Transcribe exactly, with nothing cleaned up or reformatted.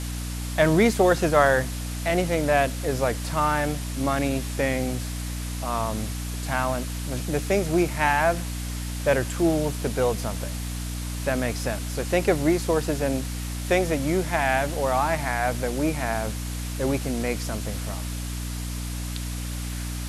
And resources are anything that is like time, money, things, um, talent, the, the things we have that are tools to build something, if that makes sense. So think of resources and things that you have or I have that we have that we can make something from.